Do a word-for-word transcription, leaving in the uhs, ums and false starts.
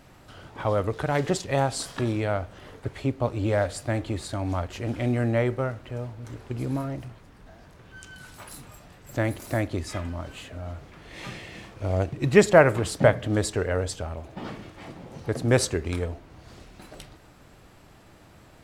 However, could I just ask the, uh, the people, yes, thank you so much. And, and your neighbor, too, would you mind? Thank, thank you so much. Uh, uh, just out of respect to Mister Aristotle. It's Mister to you.